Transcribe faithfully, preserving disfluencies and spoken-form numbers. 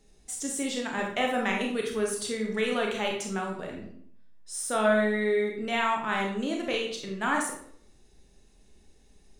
best decision I've ever made, which was to relocate to Melbourne. So now I'm near the beach in nice